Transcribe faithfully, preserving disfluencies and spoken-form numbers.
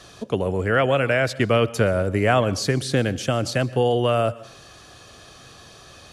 Local level here. I wanted to ask you about uh, the Alan Simpson and Sean Semple uh,